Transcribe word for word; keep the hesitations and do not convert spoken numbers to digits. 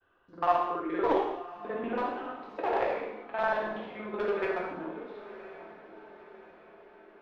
not for you, then you don't have to stay, and you literally have to